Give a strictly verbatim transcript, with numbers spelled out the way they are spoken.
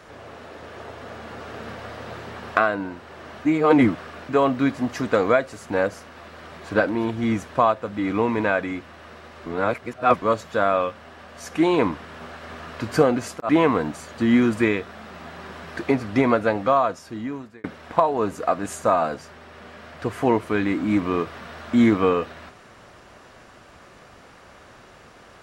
And the only don't do it in truth and righteousness, so that means he's part of the Illuminati, Rothschild scheme to turn the demons, to use the to, into demons and gods, to use the powers of the stars to fulfill the evil, evil